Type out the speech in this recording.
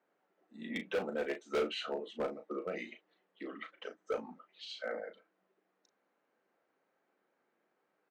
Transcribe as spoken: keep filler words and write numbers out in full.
You dominated those swordsmen with the way you looked at them, he said.